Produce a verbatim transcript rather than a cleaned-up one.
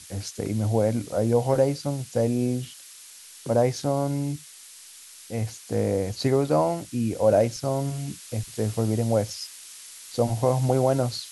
Este, y me jugué el- hay dos Horizon, está el Horizon este, Zero Dawn y Horizon este, Forbidden West. Son juegos muy buenos.